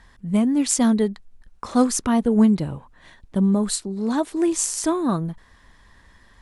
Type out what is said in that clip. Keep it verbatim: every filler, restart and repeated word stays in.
Then there sounded, close by the window, the most lovely song.